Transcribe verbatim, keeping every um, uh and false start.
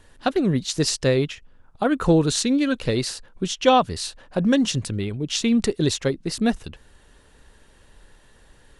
Having reached this stage, I recalled a singular case which Jarvis had mentioned to me and which seemed to illustrate this method.